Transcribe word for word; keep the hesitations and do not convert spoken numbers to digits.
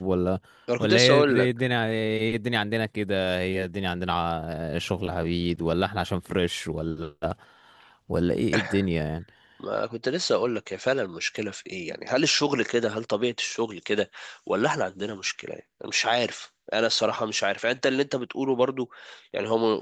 ولا انا كنت ولا لسه هي اقول هي لك. الدنيا هي الدنيا عندنا كده، هي الدنيا عندنا ع- شغل عبيد، ولا احنا عشان فريش، ولا ولا ايه الدنيا يعني؟ ما كنت لسه اقول لك، هي فعلا المشكله في ايه يعني؟ هل الشغل كده؟ هل طبيعه الشغل كده؟ ولا احنا عندنا مشكله يعني؟ أنا مش عارف، انا الصراحه مش عارف. يعني انت اللي انت بتقوله برضو، يعني هو